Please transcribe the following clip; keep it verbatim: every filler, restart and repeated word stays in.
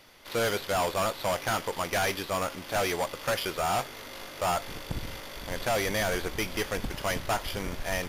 service valves on it, so I can't put my gauges on it and tell you what the pressures are, but I can tell you now there's a big difference between suction and